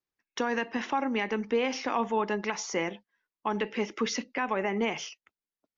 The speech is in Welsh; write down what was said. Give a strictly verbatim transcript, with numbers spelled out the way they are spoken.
Doedd y perfformiad yn bell o fod yn glasur, ond y peth pwysicaf oedd ennill.